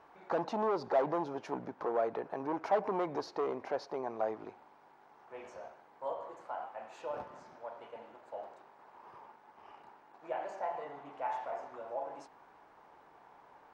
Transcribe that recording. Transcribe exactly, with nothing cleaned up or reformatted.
continuous guidance which will be provided, and we'll try to make this stay interesting and lively. Great, sir. Work with fun. I'm sure it's what they can look forward to. We understand there will be cash prizes. We have already